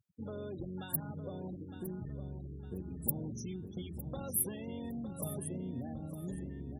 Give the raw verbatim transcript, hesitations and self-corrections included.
Oh, you're my phone, baby, won't you keep buzzing, buzzing now?